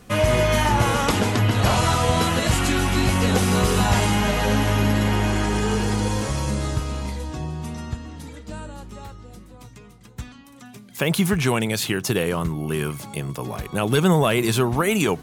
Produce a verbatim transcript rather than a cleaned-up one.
Thank you for joining us here today on Live in the Light. Now, Live in the Light is a radio